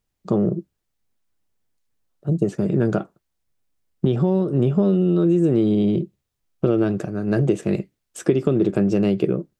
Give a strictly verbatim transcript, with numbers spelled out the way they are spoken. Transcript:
かもう、なんていうんですかね、なんか、日本、日本のディズニーほどなんかな、なんていうんですかね、作り込んでる感じじゃないけど、